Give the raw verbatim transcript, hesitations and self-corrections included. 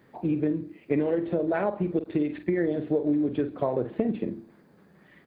even in order to allow people to experience what we would just call ascension.